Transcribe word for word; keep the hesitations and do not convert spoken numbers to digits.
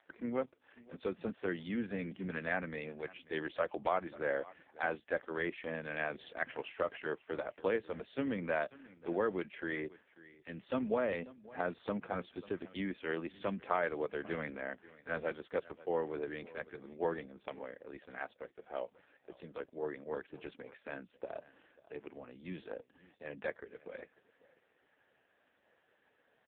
working with. And so since they're using human anatomy, in which they recycle bodies there, as decoration and as actual structure for that place, I'm assuming that the weirwood tree in some way has some kind of specific use, or at least some tie to what they're doing there. And as I discussed before, with it being connected with warging in some way, or at least an aspect of how it seems like warging works, it just makes sense that they would want to use it in a decorative way.